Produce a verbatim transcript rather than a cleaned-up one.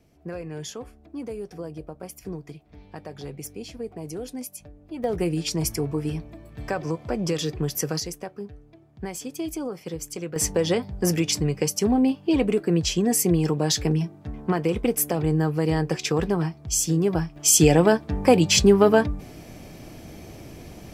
Двойной шов не дает влаге попасть внутрь, а также обеспечивает надежность и долговечность обуви. Каблук поддержит мышцы вашей стопы. Носите эти лоферы в стиле бэ эс пэ жэ с брючными костюмами или брюками-чиносами и рубашками. Модель представлена в вариантах черного, синего, серого, коричневого,